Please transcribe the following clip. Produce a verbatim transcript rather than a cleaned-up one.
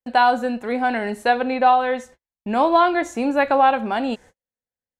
thousand three hundred seventy dollars no longer seems like a lot of money.